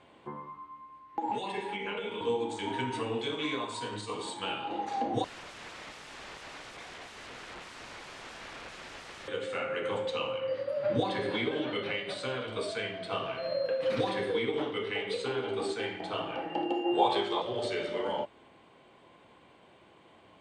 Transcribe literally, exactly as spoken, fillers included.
What if we had a Lord who controlled only our sense of smell? What the fabric of time? What if we all became sad at the same time? What if we all became sad at the same time? What if the horses were on?